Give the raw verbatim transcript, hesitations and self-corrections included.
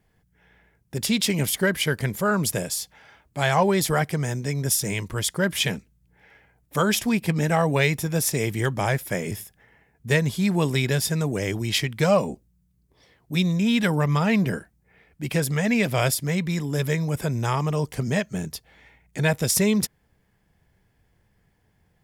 The teaching of Scripture confirms this by always recommending the same prescription. First, we commit our way to the Savior by faith, then He will lead us in the way we should go. We need a reminder, because many of us may be living with a nominal commitment, and at the same time,